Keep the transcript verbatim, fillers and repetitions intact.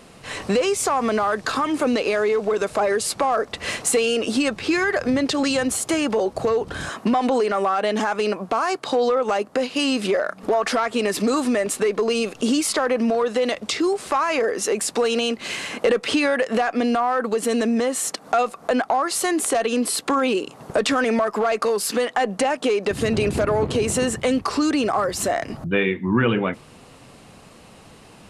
They saw Menard come from the area where the fire sparked, saying he appeared mentally unstable, quote, mumbling a lot and having bipolar-like behavior. While tracking his movements, they believe he started more than two fires, explaining it appeared that Menard was in the midst of an arson-setting spree. Attorney Mark Reichel spent a decade defending federal cases, including arson. They really went